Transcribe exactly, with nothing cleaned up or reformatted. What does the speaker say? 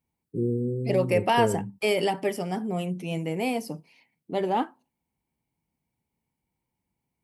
Pero Mm, ¿qué ok. pasa? Eh, las personas no entienden eso, ¿verdad?